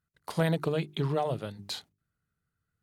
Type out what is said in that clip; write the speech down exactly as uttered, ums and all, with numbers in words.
clinically irrelevant.